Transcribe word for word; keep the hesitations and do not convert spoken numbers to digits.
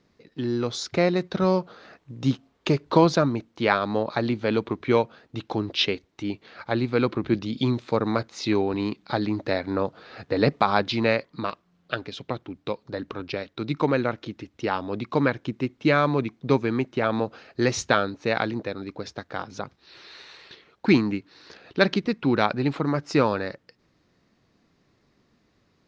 Lo scheletro di che cosa mettiamo a livello proprio di concetti, a livello proprio di informazioni all'interno delle pagine, ma anche e soprattutto del progetto, di come lo architettiamo, di come architettiamo, di dove mettiamo le stanze all'interno di questa casa. Quindi l'architettura dell'informazione